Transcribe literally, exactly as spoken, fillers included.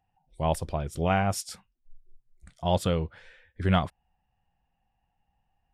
while supplies last. Also, if you're not